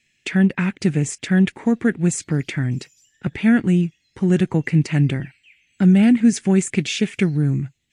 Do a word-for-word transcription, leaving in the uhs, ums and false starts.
turned activist turned corporate whisperer turned, apparently, political contender. A man whose voice could shift a room,